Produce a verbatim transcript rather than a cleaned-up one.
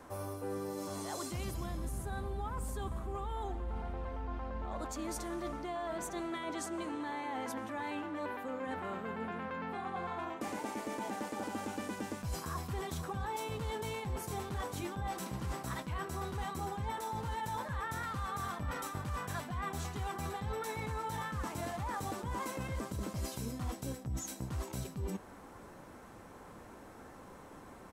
There were days when the sun was so cruel, all the tears turned to dust, and I just knew my eyes were drying up forever. I finished crying in the instant that you left, and I can't remember when or when or how, and I vanished every memory you and I had ever made. Treat me like this.